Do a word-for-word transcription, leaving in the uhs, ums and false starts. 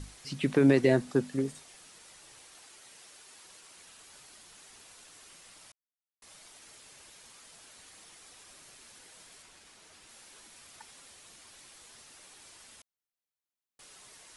Si tu peux m'aider un peu plus.